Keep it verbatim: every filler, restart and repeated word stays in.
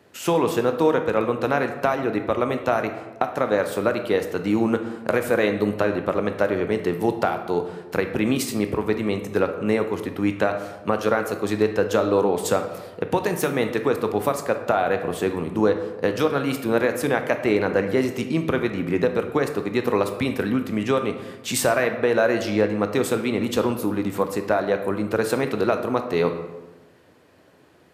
Solo senatore per allontanare il taglio dei parlamentari attraverso la richiesta di un referendum, taglio dei parlamentari ovviamente votato tra i primissimi provvedimenti della neocostituita maggioranza cosiddetta giallo-rossa. E potenzialmente questo può far scattare, proseguono i due eh, giornalisti, una reazione a catena dagli esiti imprevedibili, ed è per questo che dietro la spinta negli ultimi giorni ci sarebbe la regia di Matteo Salvini e Licia Ronzulli di Forza Italia, con l'interessamento dell'altro Matteo